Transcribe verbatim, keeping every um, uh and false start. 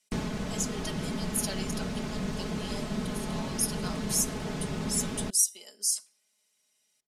His independent studies document the Neanderthals developed similar to photospheres.